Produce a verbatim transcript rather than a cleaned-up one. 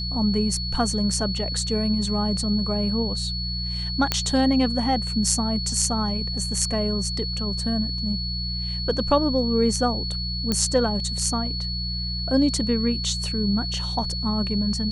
on these puzzling subjects during his rides on the grey horse. Much turning of the head from side to side as the scales dipped alternately. But the probable result was still out of sight, only to be reached through much hot argument and